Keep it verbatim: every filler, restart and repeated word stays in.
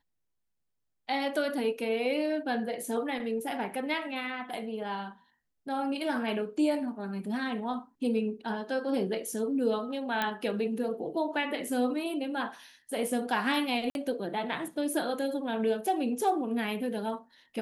Ê, tôi thấy cái phần dậy sớm này mình sẽ phải cân nhắc nha, tại vì là tôi nghĩ là ngày đầu tiên hoặc là ngày thứ hai đúng không thì mình ờ, tôi có thể dậy sớm được, nhưng mà kiểu bình thường cũng không quen dậy sớm ấy. Nếu mà dậy sớm cả hai ngày liên tục ở Đà Nẵng tôi sợ tôi không làm được, chắc mình chốt một ngày thôi được không?